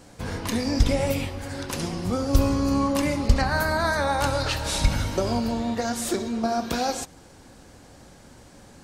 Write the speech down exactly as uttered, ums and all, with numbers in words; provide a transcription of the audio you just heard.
그게 눈물이 나 너무 가슴 아팠어.